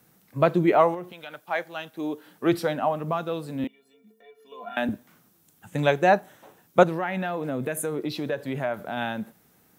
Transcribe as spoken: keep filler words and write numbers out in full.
But we are working on a pipeline to retrain our models in using Airflow and things like that. But right now, no, that's the issue that we have. And